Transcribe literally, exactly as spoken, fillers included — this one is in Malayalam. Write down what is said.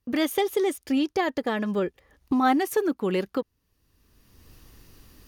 ബ്രസൽസിലെ സ്ട്രീറ്റ് ആർട്ട് കാണുമ്പോൾ മനസ്സൊന്നു കുളിർക്കും.